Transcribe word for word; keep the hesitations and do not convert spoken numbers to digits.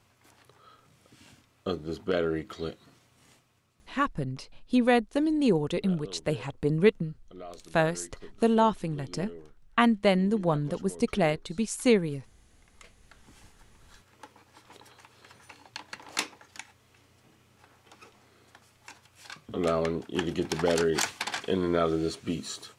of this battery clip. Happened, he read them in the order in which they had been written. First, the laughing letter, and then the one that was declared to be serious. Allowing you to get the battery in and out of this beast.